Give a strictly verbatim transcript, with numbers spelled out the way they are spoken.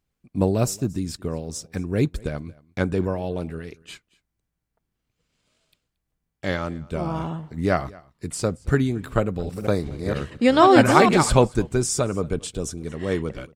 molested these girls and raped them, and they were all underage. And, uh, wow. yeah, it's a pretty incredible thing here. You know, and I just hope that this son of a bitch doesn't get away with it.